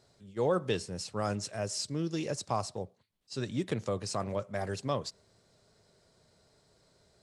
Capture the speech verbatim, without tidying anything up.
your business runs as smoothly as possible so that you can focus on what matters most.